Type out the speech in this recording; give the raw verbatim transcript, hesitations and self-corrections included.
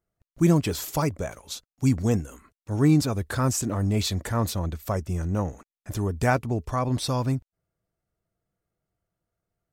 We don't just fight battles, we win them. Marines are the constant our nation counts on to fight the unknown. And through adaptable problem solving,